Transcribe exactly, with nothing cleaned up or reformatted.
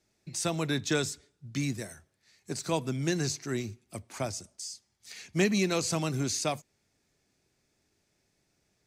someone to just be there. It's called the ministry of presence. Maybe you know someone who's suffering